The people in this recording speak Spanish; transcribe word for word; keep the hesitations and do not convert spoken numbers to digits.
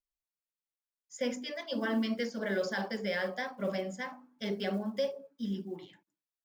Se extienden igualmente sobre los Alpes de Alta Provenza, el Piamonte y Liguria.